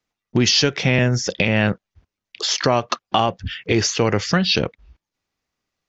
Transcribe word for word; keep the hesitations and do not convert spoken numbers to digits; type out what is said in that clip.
we shook hands and struck up a sort of friendship.